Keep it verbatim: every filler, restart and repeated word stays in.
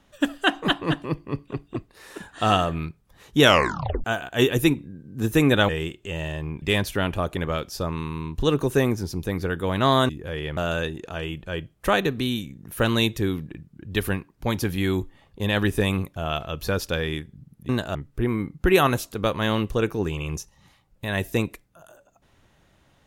um, yeah, I, I think the thing that I and danced around talking about some political things and some things that are going on. I am. Uh, I I try to be friendly to different points of view in everything. Uh, obsessed. I I'm pretty pretty honest about my own political leanings, and I think